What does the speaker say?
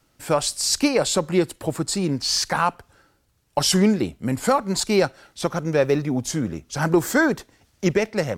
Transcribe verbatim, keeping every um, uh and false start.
først sker, så bliver profetien skarp og synlig. Men før den sker, så kan den være vældig utydelig. Så han blev født i Bethlehem.